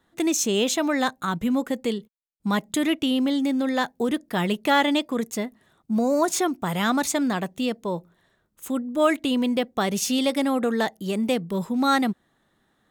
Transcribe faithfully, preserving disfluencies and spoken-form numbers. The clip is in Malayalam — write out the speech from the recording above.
ത്തിന് ശേഷമുള്ള അഭിമുഖത്തിൽ മറ്റൊരു ടീമിൽ നിന്നുള്ള ഒരു കളിക്കാരനെക്കുറിച്ച് മോശം പരാമർശം നടത്തിയപ്പോ ഫുട്ബോൾ ടീമിൻറെ പരിശീലകനോടുള്ള എൻറെ ബഹുമാനം